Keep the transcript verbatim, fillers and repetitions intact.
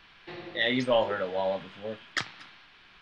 Yeah, you've all heard of Walla before.